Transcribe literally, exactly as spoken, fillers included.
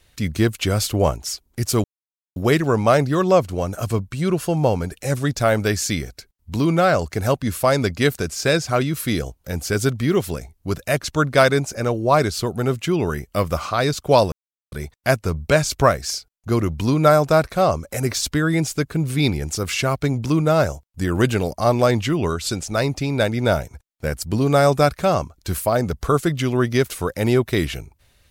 You give just once. It's a way to remind your loved one of a beautiful moment every time they see it. Blue Nile can help you find the gift that says how you feel and says it beautifully, with expert guidance and a wide assortment of jewelry of the highest quality at the best price. Go to Blue Nile dot com and experience the convenience of shopping Blue Nile, the original online jeweler since nineteen ninety-nine. That's Blue Nile dot com to find the perfect jewelry gift for any occasion.